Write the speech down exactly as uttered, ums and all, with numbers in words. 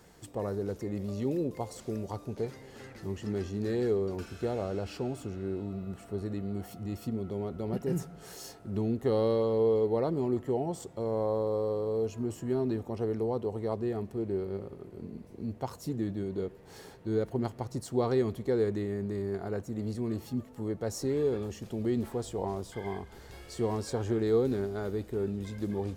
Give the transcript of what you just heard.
Par la, la télévision ou par ce qu'on me racontait. Donc j'imaginais euh, en tout cas la, la chance, je, je faisais des, des films dans ma, dans ma tête. Donc euh, voilà, mais en l'occurrence, euh, je me souviens de, quand j'avais le droit de regarder un peu de, une partie de, de, de, de la première partie de soirée, en tout cas des, des, à la télévision, les films qui pouvaient passer. Euh, je suis tombé une fois sur un, sur un, sur un Sergio Leone avec une musique de Morricone.